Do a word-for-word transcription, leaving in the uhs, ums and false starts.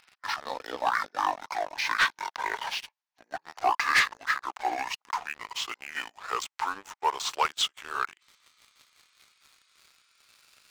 China ever allowed a conversation in the past. The wooden partition which he proposed between us and you has proved but a slight security.